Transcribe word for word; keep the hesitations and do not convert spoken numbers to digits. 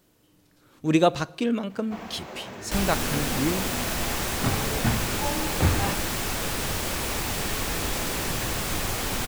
우리가 바뀔 만큼 깊이 생각하는 이유.